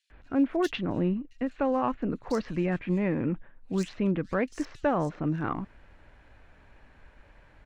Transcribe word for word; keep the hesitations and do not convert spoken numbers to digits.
Unfortunately, it fell off in the course of the afternoon, which seemed to break the spell somehow.